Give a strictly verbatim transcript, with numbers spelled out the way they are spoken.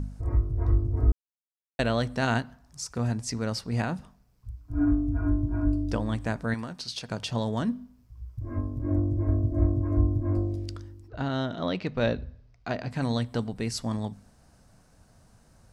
I like that. Let's go ahead and see what else we have. Don't like that very much. Let's check out cello one. Uh, I like it, but I, I kind of like double bass one a little